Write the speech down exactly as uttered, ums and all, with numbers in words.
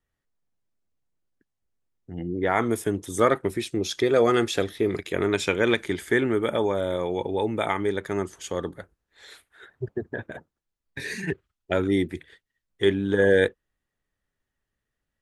يا عم في انتظارك مفيش مشكلة، وانا مش هلخيمك يعني، انا شغال لك الفيلم بقى و- و- واقوم بقى اعمل لك انا الفشار بقى. حبيبي. ال